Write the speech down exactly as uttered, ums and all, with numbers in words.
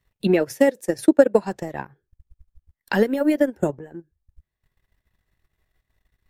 i miał serce superbohatera. Ale miał jeden problem.